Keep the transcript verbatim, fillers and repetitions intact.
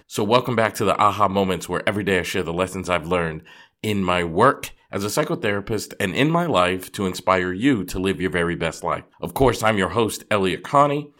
So welcome back to the Aha Moments, where every day I share the lessons I've learned in my work as a psychotherapist and in my life to inspire you to live your very best life. Of course, I'm your host, Elliot Connie,